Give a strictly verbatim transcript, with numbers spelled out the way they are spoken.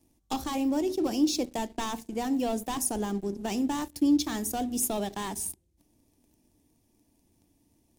آخرین باری که با این شدت برف دیدم یازده سالم بود و این برف تو این چند سال بی سابقه است.